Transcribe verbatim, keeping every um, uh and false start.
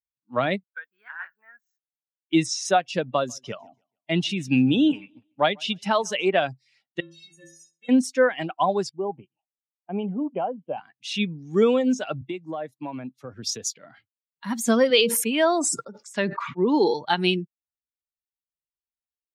right? But Agnes is such a buzzkill. And she's mean, right? She tells Ada that she's a spinster and always will be. I mean, who does that? She ruins a big life moment for her sister. Absolutely. It feels so cruel. I mean,